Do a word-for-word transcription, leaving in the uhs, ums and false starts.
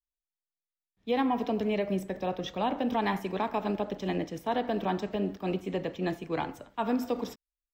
Ieri am avut o întâlnire cu Inspectoratul Școlar pentru a ne asigura că avem toate cele necesare pentru a începe în condiții de deplină siguranță. Avem stocuri